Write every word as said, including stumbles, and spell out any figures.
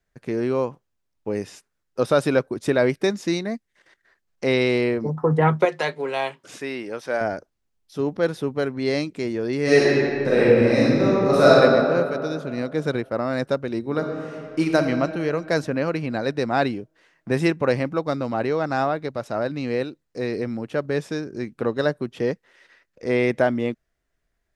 Es que yo digo, pues, o sea, si, lo escu- si la viste en cine, eh, Se escucha espectacular. sí, o sea, súper, súper bien, que yo dije, tremendo, o sea, tremendos efectos de sonido que se rifaron en esta película y también mantuvieron canciones originales de Mario. Es decir, por ejemplo, cuando Mario ganaba, que pasaba el nivel, eh, en muchas veces, eh, creo que la escuché, eh, también.